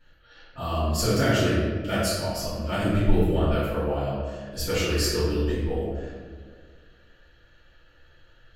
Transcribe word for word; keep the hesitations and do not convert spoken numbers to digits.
Um, so it's actually that's awesome. I think people have wanted that for a while, especially skill build people.